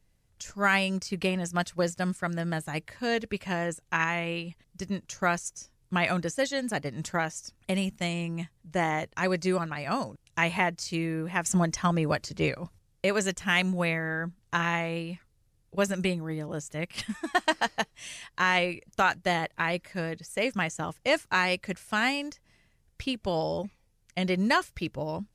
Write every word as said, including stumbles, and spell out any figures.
trying to gain as much wisdom from them as I could because I didn't trust my own decisions. I didn't trust anything that I would do on my own. I had to have someone tell me what to do. It was a time where I wasn't being realistic. I thought that I could save myself if I could find people and enough people